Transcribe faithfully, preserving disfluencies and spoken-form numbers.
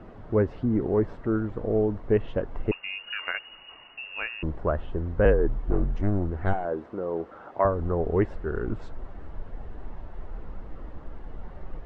Was he Oyster's old fish that tasted flesh in bed, though June has no, are no oysters?